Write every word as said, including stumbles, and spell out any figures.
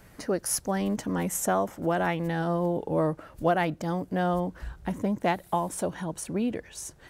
to explain to myself what I know or what I don't know, I think that also helps readers.